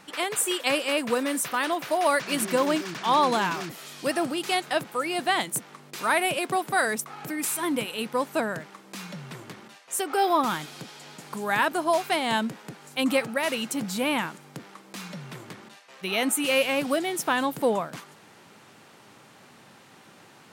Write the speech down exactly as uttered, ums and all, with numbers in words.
The N C double A Women's Final Four is going all out with a weekend of free events, Friday, April first through Sunday, April third. So go on, grab the whole fam, and get ready to jam. The N C double A Women's Final Four.